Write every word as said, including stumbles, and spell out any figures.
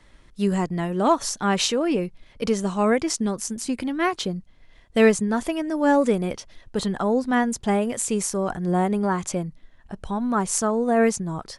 You had no loss, I assure you. It is the horridest nonsense you can imagine. There is nothing in the world in it but an old man's playing at seesaw and learning Latin. Upon my soul there is not.